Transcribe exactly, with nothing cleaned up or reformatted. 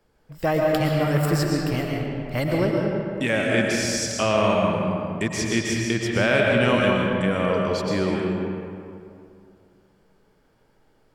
They can, they physically can't handle it? Yeah, it's, um, it's, it's, it's bad, you know, and, you know, they'll steal